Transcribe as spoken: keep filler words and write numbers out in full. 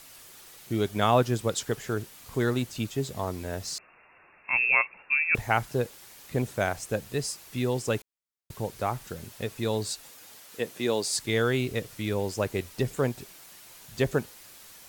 who acknowledges what Scripture clearly teaches on this, I have to confess that this feels like a difficult doctrine. It feels, it feels scary. It feels like a different, different